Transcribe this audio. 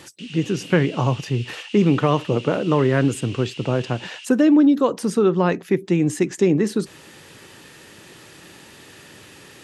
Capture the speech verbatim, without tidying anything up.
It was very arty, even Kraftwerk, but Laurie Anderson pushed the boat out. So then when you got to sort of like fifteen, sixteen, this was